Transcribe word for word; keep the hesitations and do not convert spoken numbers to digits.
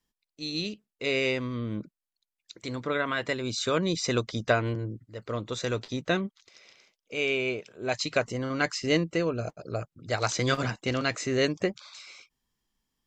y em, tiene un programa de televisión y se lo quitan, de pronto se lo quitan. Eh, la chica tiene un accidente, o la, la- ya la señora tiene un accidente